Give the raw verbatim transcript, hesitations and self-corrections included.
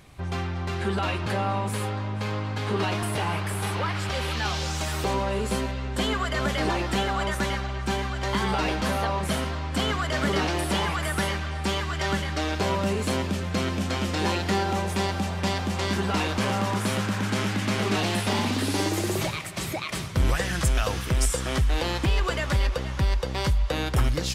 Who like girls, who like sex. Watch this now. Boys, do whatever they like girls, who like girls, do whatever they like sex. Boys, like girls, who like girls, who like sex. Sex, sex. Ryan Elvis.